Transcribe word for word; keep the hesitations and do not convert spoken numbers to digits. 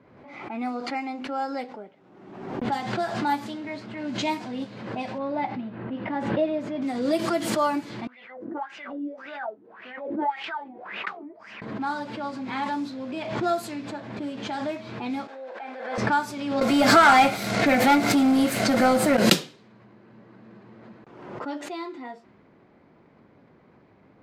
and it will turn into a liquid. If I put my fingers through gently, it will let me, because it is in a liquid form and the viscosity is low. Molecules and atoms will get closer to, to each other, and, it will, and the viscosity will be high, preventing me to go through. Quicksand has